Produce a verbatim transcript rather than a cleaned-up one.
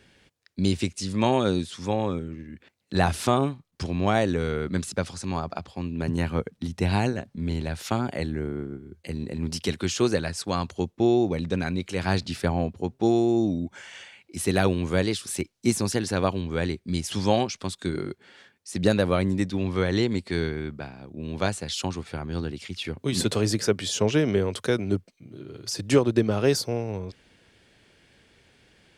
Mais effectivement, heu, souvent, heu, la fin, pour moi, elle, heu, même si c'est pas forcément à à prendre de manière, heu, littérale, mais la fin, elle, heu, elle elle nous dit quelque chose. Elle a soit un propos ou elle donne un éclairage différent au propos ou et c'est là où on veut aller. Je trouve que c'est essentiel de savoir où on veut aller. Mais souvent, je pense que c'est bien d'avoir une idée d'où on veut aller, mais que, bah, où on va, ça change au fur et à mesure de l'écriture. Oui, Mais s'autoriser que ça puisse changer, mais en tout cas, ne, euh, c'est dur de démarrer sans,